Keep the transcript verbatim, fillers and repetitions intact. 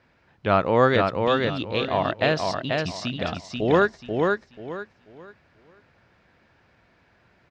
dot org. Dot org. B E A R S E T C dot org. Org. Org.